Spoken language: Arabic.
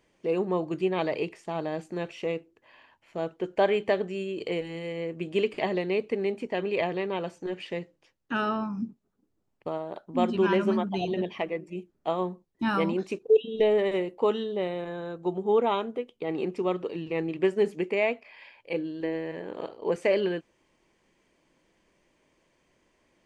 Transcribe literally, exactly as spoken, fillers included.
تلاقيهم موجودين على اكس، على سناب شات. فبتضطري تاخدي آه، بيجيلك اعلانات ان انت تعملي اعلان على سناب شات. اه، دي فبرضه معلومة لازم اتعلم جديدة. الحاجات دي. اه اه. يعني انت كل كل جمهور عندك، يعني انت برضه ال- يعني البيزنس بتاعك، ال- وسائل